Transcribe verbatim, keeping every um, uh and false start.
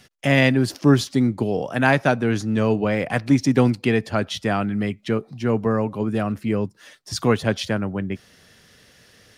and it was first and goal. And I thought there was no way, at least they don't get a touchdown and make Joe, Joe Burrow go downfield to score a touchdown and win the game.